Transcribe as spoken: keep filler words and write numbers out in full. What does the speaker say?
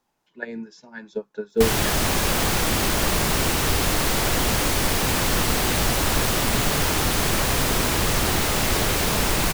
explain the signs of the zodiac.